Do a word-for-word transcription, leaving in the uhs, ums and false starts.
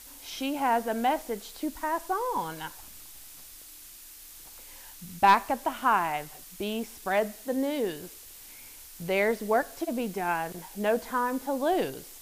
she has a message to pass on. Back at the hive, bee spreads the news. There's work to be done, no time to lose.